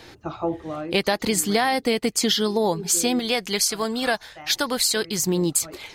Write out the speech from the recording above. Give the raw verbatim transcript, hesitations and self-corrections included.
Это отрезвляет, и это тяжело. Семь лет для всего мира, чтобы все изменить.